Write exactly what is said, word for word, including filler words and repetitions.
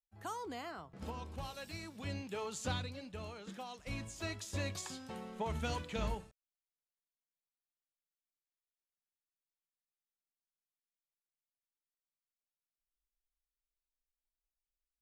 Call now. For quality windows, siding, and doors, call eight six six for Feldco.